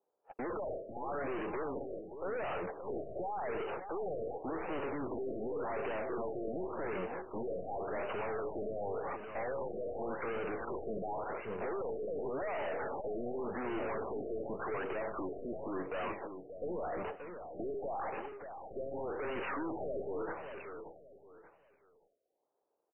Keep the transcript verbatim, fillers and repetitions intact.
already doing Iran, why listen to these like that in Ukraine, like that you know, all of the discussion box, they will well, will be more consistent to our guests who speak with them. Iran, with that, then we're going to true pleasure.